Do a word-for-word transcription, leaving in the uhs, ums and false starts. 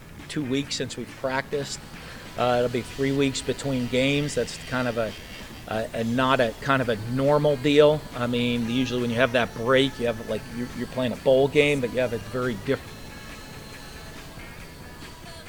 Two weeks since we've practiced. Uh, it'll be three weeks between games. That's kind of a, a, a not a kind of a normal deal. I mean, usually when you have that break, you have like you're, you're playing a bowl game, but you have a very different.